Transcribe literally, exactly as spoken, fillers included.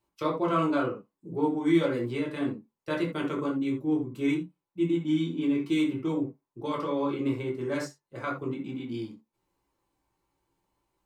coppotol ngal goobu wiyole jeeten tati pentagon ɗi goobu giri ɗiɗi ɗi ina keedi dow gooto o ina heedi les e hakkunde ɗiɗi ɗi.